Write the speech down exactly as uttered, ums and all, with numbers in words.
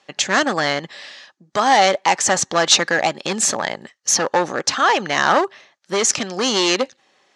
adrenaline, but excess blood sugar and insulin. So over time now, this can lead